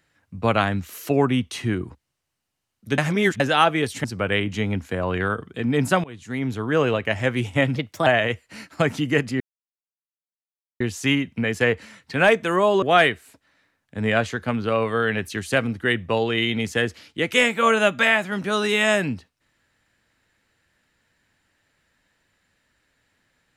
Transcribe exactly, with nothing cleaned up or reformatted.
but I'm forty-two. The Hamir has obvious traits about aging and failure. And in some ways, dreams are really like a heavy-handed play. Like you get to your, your seat and they say, tonight the role of wife. And the usher comes over and it's your seventh grade bully. And he says, you can't go to the bathroom till the end.